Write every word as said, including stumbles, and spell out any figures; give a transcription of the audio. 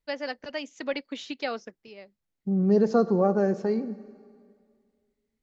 तो ऐसा लगता था इससे बड़ी खुशी क्या हो सकती है। मेरे साथ हुआ था ऐसा ही।